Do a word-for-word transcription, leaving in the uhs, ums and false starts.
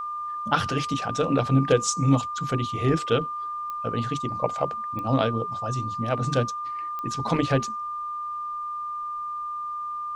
acht richtig hatte und davon nimmt er jetzt nur noch zufällig die Hälfte, wenn ich richtig im Kopf habe. Den genauen Algorithmus weiß ich nicht mehr, aber es sind halt, jetzt bekomme ich halt